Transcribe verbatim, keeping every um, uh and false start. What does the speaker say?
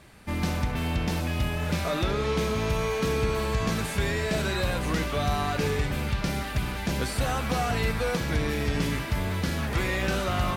I learned the fear that everybody is somebody but me. Being alone